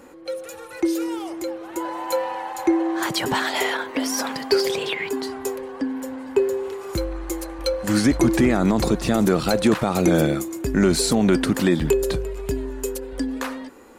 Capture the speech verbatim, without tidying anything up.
Radio Parleur, le son de toutes les luttes. Vous écoutez un entretien de Radio Parleur, le son de toutes les luttes.